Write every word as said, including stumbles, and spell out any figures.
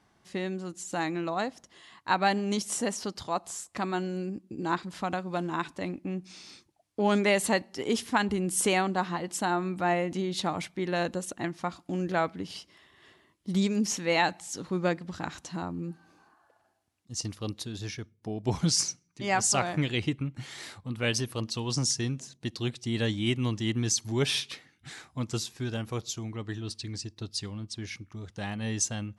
Film sozusagen läuft. Aber nichtsdestotrotz kann man nach wie vor darüber nachdenken. Und er ist halt, ich fand ihn sehr unterhaltsam, weil die Schauspieler das einfach unglaublich liebenswert rübergebracht haben. Es sind französische Bobos, die ja, über Sachen reden. Und weil sie Franzosen sind, bedrückt jeder jeden und jedem ist wurscht. Und das führt einfach zu unglaublich lustigen Situationen zwischendurch. Der eine ist ein